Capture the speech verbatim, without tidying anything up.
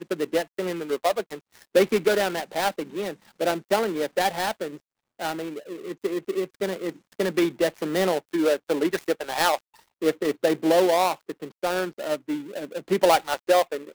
for the debt ceiling and the Republicans, they could go down that path again. But I'm telling you, if that happens, I mean, it's it's, it's gonna it's gonna be detrimental to uh, to leadership in the House if if they blow off the concerns of the of, of people like myself and